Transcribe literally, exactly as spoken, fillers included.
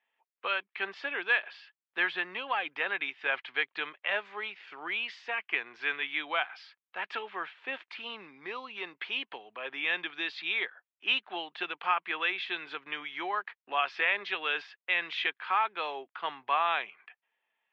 But consider this. There's a new identity theft victim every three seconds in the U S That's over fifteen million people by the end of this year, equal to the populations of New York, Los Angeles, and Chicago combined.